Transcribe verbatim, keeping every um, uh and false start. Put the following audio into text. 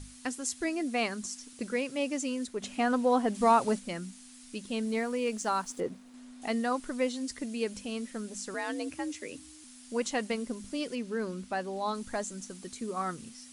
As the spring advanced, the great magazines which Hannibal had brought with him became nearly exhausted, and no provisions could be obtained from the surrounding country, which had been completely ruined by the long presence of the two armies.